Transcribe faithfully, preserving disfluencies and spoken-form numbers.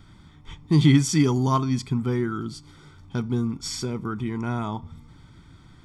You can see a lot of these conveyors have been severed here now.